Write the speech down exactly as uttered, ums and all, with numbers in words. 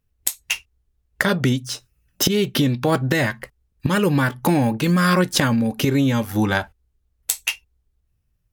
Kabic tye i kin pot dek ma lumak kongo gimaro camo ki ringo abula.